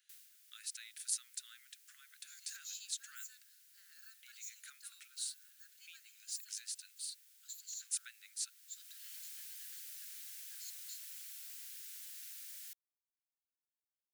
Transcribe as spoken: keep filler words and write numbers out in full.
I stayed for some time at a private hotel in the Strand, leading a comfortless, meaningless existence, and spending some...